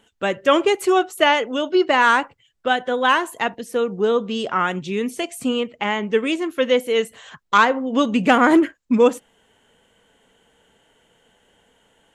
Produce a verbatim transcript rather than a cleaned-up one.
But don't get too upset. We'll be back. But the last episode will be on June sixteenth. And the reason for this is I will be gone most